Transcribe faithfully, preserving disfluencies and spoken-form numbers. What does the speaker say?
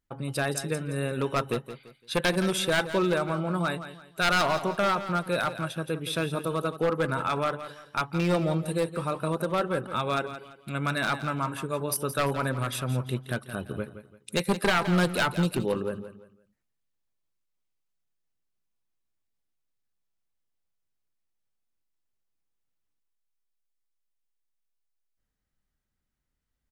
আপনি চাইছিলেন লোকাতে, সেটা কিন্তু শেয়ার করলে আমার মনে হয় তারা অতটা আপনাকে আপনার সাথে বিশ্বাসঘাতকতা করবে না। আবার আপনিও মন থেকে একটু হালকা হতে পারবেন, আবার মানে আপনার মানসিক অবস্থাটাও মানে ভারসাম্য ঠিকঠাক থাকবে। এক্ষেত্রে আপনাকে আপনি কি বলবেন?